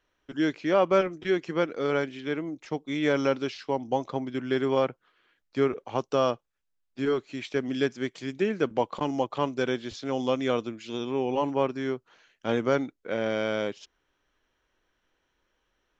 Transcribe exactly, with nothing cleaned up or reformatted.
Diyor ki ya ben diyor ki ben öğrencilerim çok iyi yerlerde şu an banka müdürleri var diyor. Hatta diyor ki işte milletvekili değil de bakan makan derecesine onların yardımcıları olan var diyor. Yani ben eee,